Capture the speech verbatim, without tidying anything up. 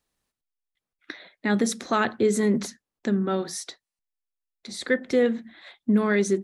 Now, this plot isn't the most descriptive, nor is it